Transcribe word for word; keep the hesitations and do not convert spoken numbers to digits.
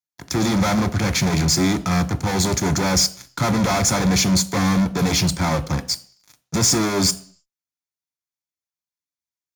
to the Environmental Protection Agency a proposal to address carbon dioxide emissions from the nation's power plants. This is